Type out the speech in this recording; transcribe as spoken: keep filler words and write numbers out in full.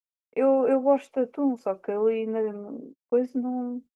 Eu eu gosto de atum, só que ali na coisa não.